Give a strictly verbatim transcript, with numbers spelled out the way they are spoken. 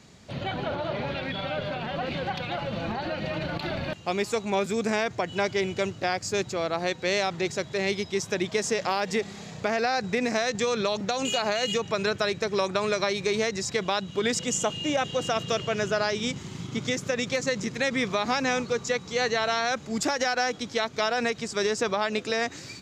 हम इस वक्त मौजूद हैं पटना के इनकम टैक्स चौराहे पे। आप देख सकते हैं कि किस तरीके से आज पहला दिन है जो लॉकडाउन का है, जो पंद्रह तारीख तक लॉकडाउन लगाई गई है, जिसके बाद पुलिस की सख्ती आपको साफ तौर पर नज़र आएगी कि किस तरीके से जितने भी वाहन हैं उनको चेक किया जा रहा है, पूछा जा रहा है कि क्या कारण है, किस वजह से बाहर निकले हैं।